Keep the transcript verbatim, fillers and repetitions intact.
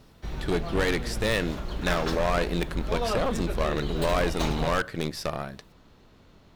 to a great extent now lie in the complex sales environment, lies on the marketing side.